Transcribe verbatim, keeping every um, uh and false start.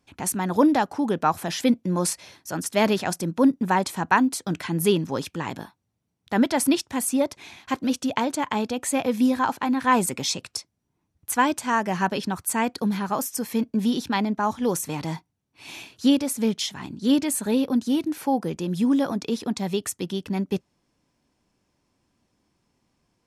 dass mein runder Kugelbauch verschwinden muss, sonst werde ich aus dem bunten Wald verbannt und kann sehen, wo ich bleibe. Damit das nicht passiert, hat mich die alte Eidechse Elvira auf eine Reise geschickt. Zwei Tage habe ich noch Zeit, um herauszufinden, wie ich meinen Bauch loswerde. Jedes Wildschwein, jedes Reh und jeden Vogel, dem Jule und ich unterwegs begegnen, bitten